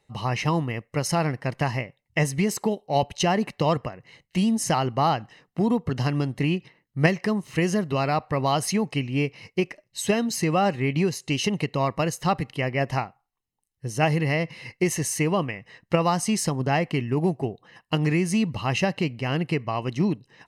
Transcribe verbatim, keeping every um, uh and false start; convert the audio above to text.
भाषाओं में प्रसारण करता है। एस बी एस को औपचारिक तौर पर तीन साल बाद पूर्व प्रधानमंत्री मैल्कम फ्रेजर द्वारा प्रवासियों के लिए एक स्वयंसेवा रेडियो स्टेशन के तौर पर स्थापित किया गया था। जाहिर है, इस सेवा में प्रवासी समुदाय के लोगों को अंग्रेजी भाषा के ज्ञान के बावजूद